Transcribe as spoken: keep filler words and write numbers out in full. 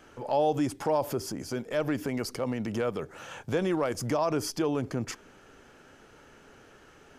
All these prophecies and everything is coming together. Then he writes, God is still in control.